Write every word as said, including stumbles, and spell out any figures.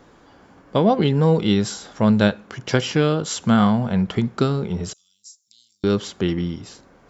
But what we know is, from that peculiar smile and twinkle in his eyes, Lee loves babies.